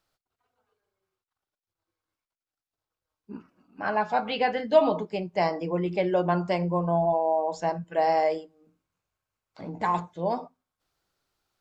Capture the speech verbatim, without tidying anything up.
Ma la fabbrica del Duomo tu che intendi? Quelli che lo mantengono sempre in- intatto?